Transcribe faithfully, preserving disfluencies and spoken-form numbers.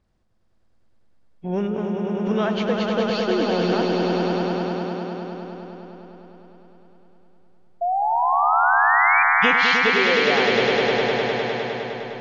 Bunu, bunu açık açık konuştun mu onunla? Geçiştiriyor yani.